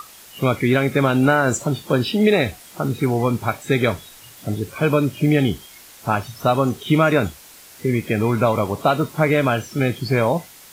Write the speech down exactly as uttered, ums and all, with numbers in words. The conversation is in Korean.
중학교 일 학년 때 만난 삼십 번 신민혜, 삼십오 번 박세경, 삼십팔 번 김현희, 사십사 번 김아련, 재밌게 놀다 오라고 따뜻하게 말씀해 주세요.